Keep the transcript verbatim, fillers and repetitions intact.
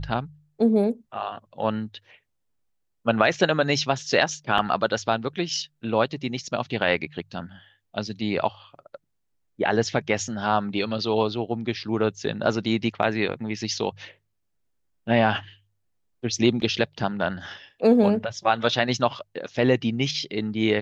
haben. Mhm. Äh, und man weiß dann immer nicht, was zuerst kam, aber das waren wirklich Leute, die nichts mehr auf die Reihe gekriegt haben. Also die auch, die alles vergessen haben, die immer so, so rumgeschludert sind. Also die, die quasi irgendwie sich so, naja, durchs Leben geschleppt haben dann. Und Mhm. das waren wahrscheinlich noch Fälle, die nicht in die